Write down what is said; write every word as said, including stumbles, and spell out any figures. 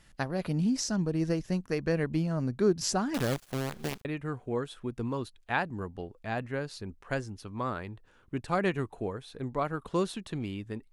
I reckon he's somebody they think they better be on the good side of, for they guided her horse with the most admirable address and presence of mind, retarded her course, and brought her closer to me than